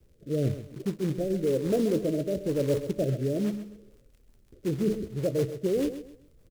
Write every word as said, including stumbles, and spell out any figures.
Bien, ici, il parle de, même le commentaire que j'avais reçu par Guillaume, c'est juste, vous avez chaud,